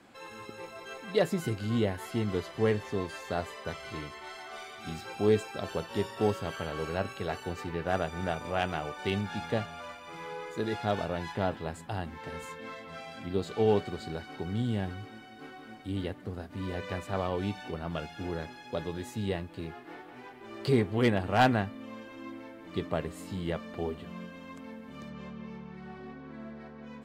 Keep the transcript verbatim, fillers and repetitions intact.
Y así seguía haciendo esfuerzos hasta que, dispuesto a cualquier cosa para lograr que la consideraran una rana auténtica, se dejaba arrancar las ancas y los otros se las comían, y ella todavía alcanzaba a oír con amargura cuando decían que ¡qué buena rana!, que parecía pollo.